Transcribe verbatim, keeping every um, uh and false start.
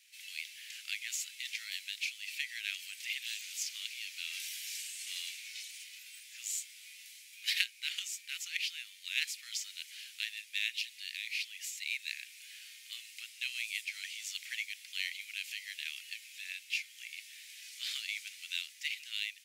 point. I guess Indra eventually figured out what Day nine was talking about. Um, because that, that was, that's actually the last person I'd imagine to actually say that. Um, but knowing Indra, he's a pretty good player, he would have figured out eventually, uh, even without Day nine.